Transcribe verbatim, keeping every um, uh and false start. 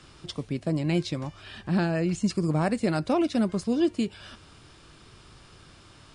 pitanje, nećemo istinski odgovarati na to, ali će nam poslužiti